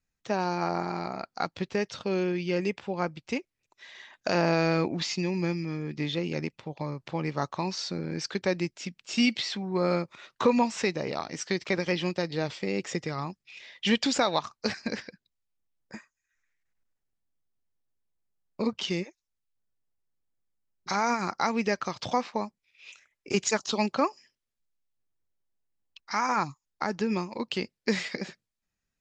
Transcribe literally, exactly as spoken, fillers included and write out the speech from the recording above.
à, à peut-être euh, y aller pour habiter, euh, ou sinon même euh, déjà y aller pour, euh, pour les vacances. Euh, Est-ce que tu as des types tips ou euh, comment c'est d'ailleurs? Est-ce que quelle région tu as déjà fait, et cetera. Je veux tout savoir. Ok. Ah, ah oui, d'accord, trois fois. Et tu y retournes quand? Ah, à demain, ok.